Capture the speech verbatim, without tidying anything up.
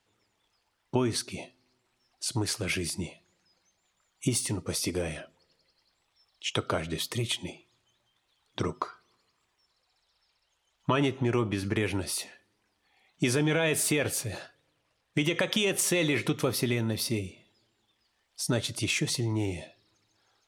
поиски смысла жизни, истину постигая, что каждый встречный друг. Манит миров безбрежность, и замирает сердце, видя, какие цели ждут во вселенной всей. Значит, еще сильнее